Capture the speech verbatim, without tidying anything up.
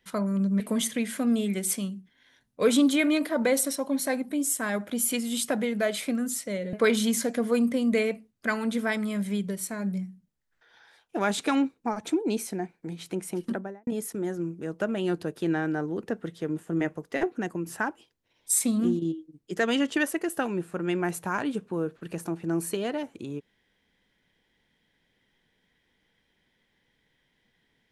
falando, me construir família, assim. Hoje em dia, minha cabeça só consegue pensar, eu preciso de estabilidade financeira. Depois disso é que eu vou entender pra onde vai minha vida, sabe? Eu acho que é um ótimo início, né? A gente tem que sempre trabalhar nisso mesmo. Eu também, eu tô aqui na, na luta, porque eu me formei há pouco tempo, né? Como tu sabe. Sim, E, e também já tive essa questão, me formei mais tarde por, por questão financeira, e